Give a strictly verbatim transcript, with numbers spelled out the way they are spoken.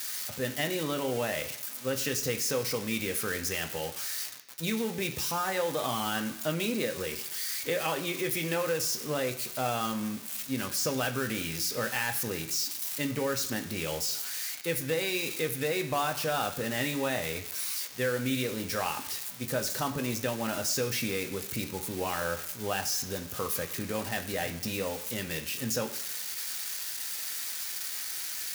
in any little way, let's just take social media, for example, you will be piled on immediately. If you notice, like, um, you know, celebrities or athletes, endorsement deals, if they if they botch up in any way, they're immediately dropped because companies don't want to associate with people who are less than perfect, who don't have the ideal image. And so